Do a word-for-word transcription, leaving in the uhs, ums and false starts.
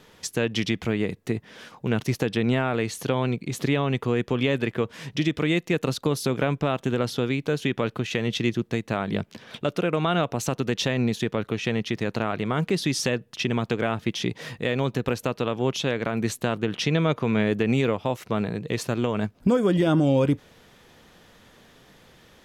Gigi Proietti, un artista geniale, istrionico e poliedrico. Gigi Proietti ha trascorso gran parte della sua vita sui palcoscenici di tutta Italia. L'attore romano ha passato decenni sui palcoscenici teatrali, ma anche sui set cinematografici, e ha inoltre prestato la voce a grandi star del cinema come De Niro, Hoffman e Stallone. Noi vogliamo